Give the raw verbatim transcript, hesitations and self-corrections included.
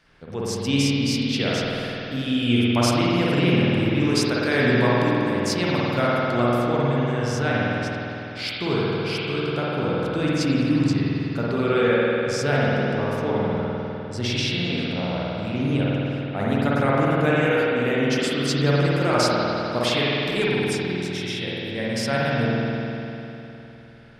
Вот здесь и сейчас. И в последнее время появилась такая любопытная тема, как платформенная занятость. Что это? Что это такое? Кто эти люди, которые заняты платформами? Защищены их права или нет? Они как рабы на галерах, или они чувствуют себя прекрасно? Вообще требуется ли их защищать, или они сами могут?